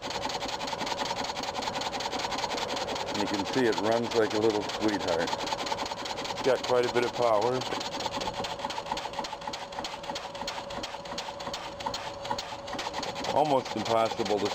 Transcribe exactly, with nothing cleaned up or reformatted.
You can see it runs like a little sweetheart. It's got quite a bit of power. Almost impossible to